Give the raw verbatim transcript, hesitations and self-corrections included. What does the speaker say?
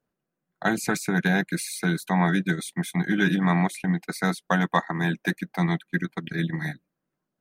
Al-Sarsari rääkis sellest oma videos, mis on üle ilma moslemite seas palju pahameelt tekitanud, kirjutab Daily Mail.